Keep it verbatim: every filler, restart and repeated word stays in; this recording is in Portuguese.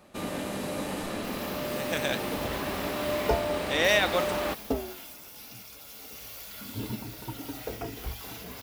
É, agora tô...